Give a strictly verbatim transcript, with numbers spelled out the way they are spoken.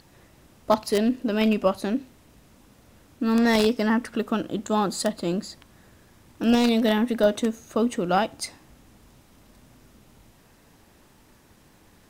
button, the menu button, and on there you're going to have to click on advanced settings, and then you're going to have to go to photo light,